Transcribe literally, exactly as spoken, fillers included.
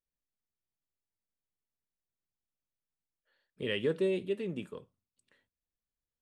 Mira, yo te, yo te indico.